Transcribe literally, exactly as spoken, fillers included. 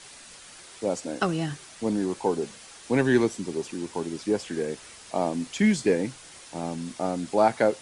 last night. Oh, yeah. When we recorded. Whenever you listen to this, we recorded this yesterday. Um, Tuesday, um, on Blackout